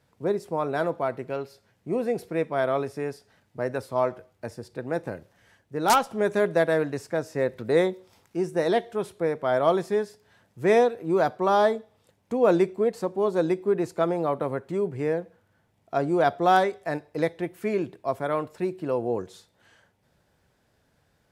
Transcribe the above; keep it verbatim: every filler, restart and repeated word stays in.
very small nanoparticles using spray pyrolysis by the salt assisted method. The last method that I will discuss here today is the electrospray pyrolysis, where you apply to a liquid. Suppose a liquid is coming out of a tube here, uh, you apply an electric field of around three kilovolts.